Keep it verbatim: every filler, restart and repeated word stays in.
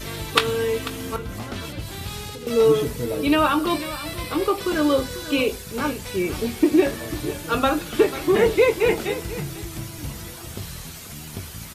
You know what? I'm gonna I'm gonna put a little skit, not a skit. I'm about to put a